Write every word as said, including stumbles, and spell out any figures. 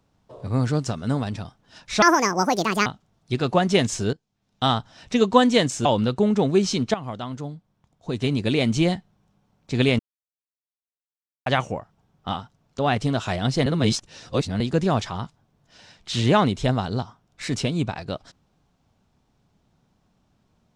有朋友说怎么能完成？稍后呢，我会给大家一个关键词啊，这个关键词到我们的公众微信账号当中会给你个链接，这个链接大家伙啊都爱听的海洋现在的美我选了一个调查，只要你填完了事前一百个。